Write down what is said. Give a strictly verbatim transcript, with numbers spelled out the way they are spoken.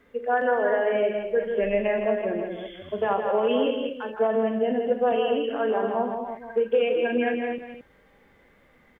a la hora de situación en la educación. O sea, hoy, actualmente en nuestro país, hablamos de que la universidad